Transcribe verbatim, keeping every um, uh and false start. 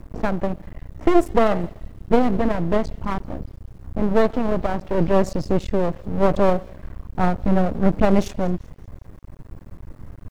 something. Since then, they have been our best partners in working with us to address this issue of water, uh, you know, replenishment.